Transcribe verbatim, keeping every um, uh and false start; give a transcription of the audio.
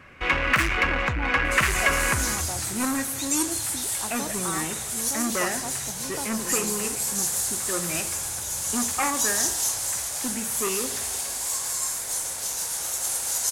You must sleep every night under the impregnated mosquito net in order to be safe